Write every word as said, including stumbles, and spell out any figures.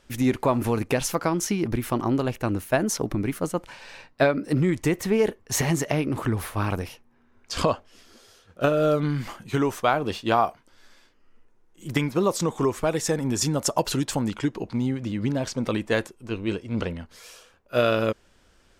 Die er kwam voor de kerstvakantie, een brief van Anderlecht aan de fans, open brief was dat. Um, nu dit weer, zijn ze eigenlijk nog geloofwaardig? Oh, um, geloofwaardig, ja. Ik denk wel dat ze nog geloofwaardig zijn in de zin dat ze absoluut van die club opnieuw die winnaarsmentaliteit er willen inbrengen. Uh,